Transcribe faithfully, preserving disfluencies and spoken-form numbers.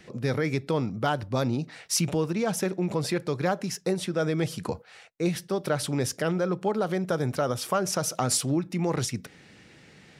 de reggaetón Bad Bunny si podría hacer un concierto gratis en Ciudad de México. Esto tras un escándalo por la venta de entradas falsas a su último recital.